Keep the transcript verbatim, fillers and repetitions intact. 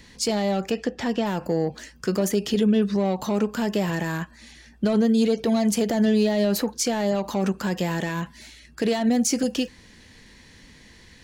찌하여 깨끗하게 하고 그것에 기름을 부어 거룩하게 하라. 너는 이레 동안 제단을 위하여 속죄하여 거룩하게 하라. 그리하면 지극히